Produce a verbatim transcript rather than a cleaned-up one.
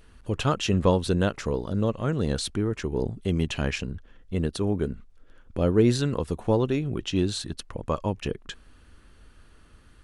For touch involves a natural and not only a spiritual immutation in its organ, by reason of the quality which is its proper object.